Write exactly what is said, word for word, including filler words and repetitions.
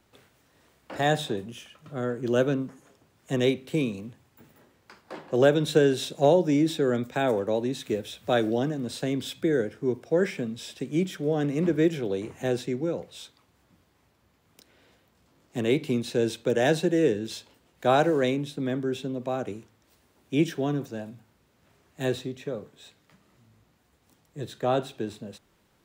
passage are eleven and eighteen. eleven says, all these are empowered, all these gifts, by one and the same Spirit who apportions to each one individually as he wills. And eighteen says, but as it is, God arranged the members in the body, each one of them, as he chose. It's God's business.